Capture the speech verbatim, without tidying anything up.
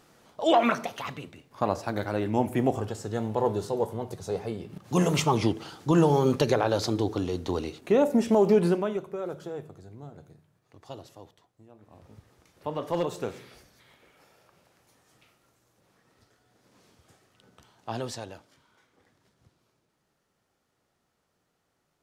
وعمرك تحكي حبيبي. خلاص حقك علي. المهم في مخرج هسه جاي من برا بده يصور في منطقه سياحيه. قول له مش موجود، قول له انتقل على صندوق الدولي. كيف مش موجود اذا ميك بالك شايفك اذا مالك؟ طب خلص فوته. يلا تفضل تفضل استاذ. اهلا وسهلا.